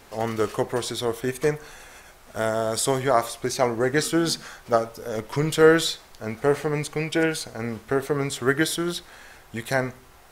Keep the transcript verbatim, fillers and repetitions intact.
on the coprocessor fifteen. Uh, so you have special registers that uh, counters and performance counters and performance registers. You can